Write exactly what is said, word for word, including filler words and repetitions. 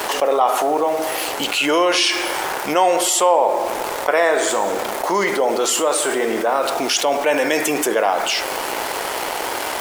para lá foram e que hoje não só prezam, cuidam da sua serenidade, como estão plenamente integrados.